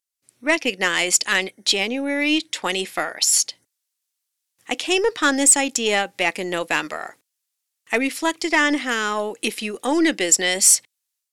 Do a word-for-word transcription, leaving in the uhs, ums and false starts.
recognized on January twenty-first. I came upon this idea back in November. I reflected on how, if you own a business,